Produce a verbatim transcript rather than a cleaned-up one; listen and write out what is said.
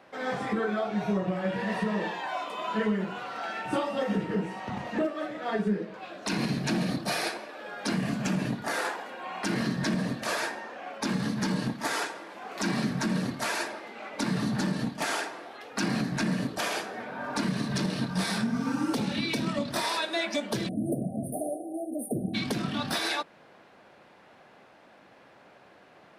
I've actually heard it out before, but I think it's dope. Anyway, sounds like this. You don't recognize it.